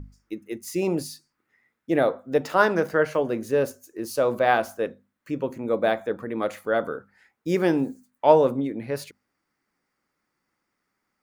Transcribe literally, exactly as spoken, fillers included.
it, it seems, you know, the time the threshold exists is so vast that people can go back there pretty much forever, even all of mutant history.